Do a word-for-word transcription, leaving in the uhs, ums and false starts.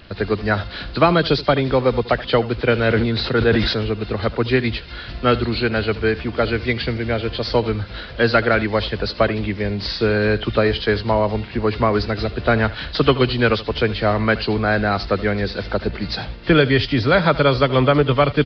Tego dnia dwa mecze sparingowe, bo tak chciałby trener Nils Frederiksen, żeby trochę podzielić na drużynę, żeby piłkarze w większym wymiarze czasowym zagrali właśnie te sparingi, więc tutaj jeszcze jest mała wątpliwość, mały znak zapytania co do godziny rozpoczęcia meczu na Enea Stadionie z F K Teplice. Tyle wieści z Lecha, teraz zaglądamy do Warty